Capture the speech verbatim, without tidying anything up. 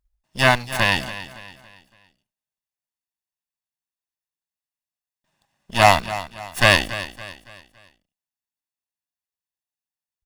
ينفي ينفي